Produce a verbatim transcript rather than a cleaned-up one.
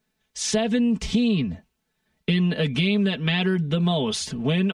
seventeen in a game that mattered the most. Win